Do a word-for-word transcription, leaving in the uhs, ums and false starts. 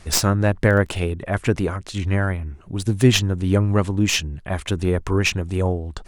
On that barricade after the octogenarian was the vision of the young revolution after the apparition of the old.